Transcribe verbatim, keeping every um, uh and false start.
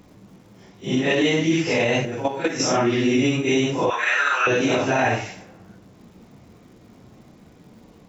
In palliative care, the focus is on relieving pain for a better quality of life.